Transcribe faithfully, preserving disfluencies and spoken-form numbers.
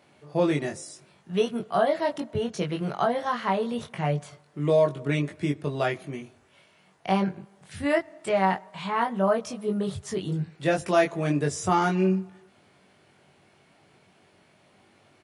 holiness. Wegen eurer Gebete, wegen eurer Heiligkeit. Lord, bring people like me. Ähm, führt der Herr Leute wie mich zu ihm. Just like when the sun